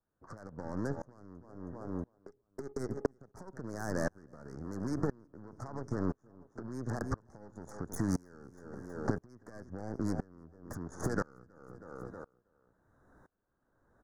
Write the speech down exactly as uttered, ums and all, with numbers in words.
credible. And this one, it, it, it's a poke in the eye to everybody. I mean, we've been, Republicans, we've had proposals for two years that these guys won't even consider